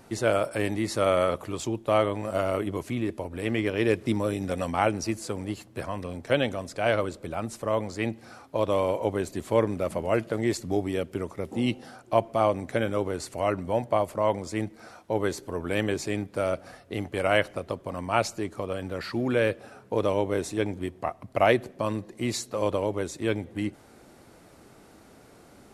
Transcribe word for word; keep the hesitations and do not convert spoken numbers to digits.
Dieser, in dieser Klausurtagung äh, über viele Probleme geredet, die man in der normalen Sitzung nicht behandeln können. Ganz gleich, ob es Bilanzfragen sind oder ob es die Form der Verwaltung ist, wo wir Bürokratie abbauen können, ob es vor allem Wohnbaufragen sind, ob es Probleme sind äh, im Bereich der Toponomastik oder in der Schule oder ob es irgendwie Breitband ist oder ob es irgendwie